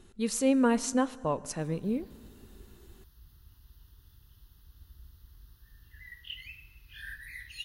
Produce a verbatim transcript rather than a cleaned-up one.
You've seen my snuff box, haven't you?